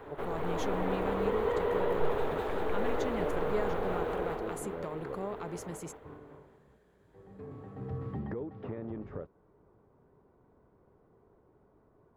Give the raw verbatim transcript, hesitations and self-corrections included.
Po chladnejšom umývaní rúk teplou vodou. Američania tvrdia, že to má trvať asi toľko, aby sme si... Goat Canyon Trust.